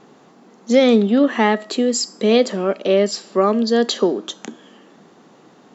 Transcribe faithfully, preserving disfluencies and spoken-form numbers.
Then you have to spatter it from the toad.